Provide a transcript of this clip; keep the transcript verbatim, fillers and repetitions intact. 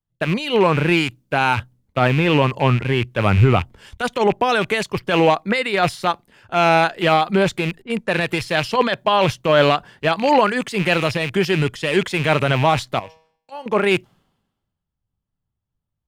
että milloin riittää tai milloin on riittävän hyvä. Tästä on ollut paljon keskustelua mediassa ää, ja myöskin internetissä ja somepalstoilla, ja mulla on yksinkertaiseen kysymykseen yksinkertainen vastaus. Onko riittävän?